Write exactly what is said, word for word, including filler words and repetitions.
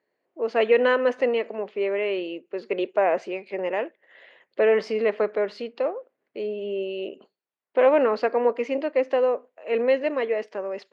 O sea, yo nada más tenía como fiebre y, pues, gripa así en general, pero él sí le fue peorcito y pero bueno, o sea, como que siento que ha estado el mes de mayo ha estado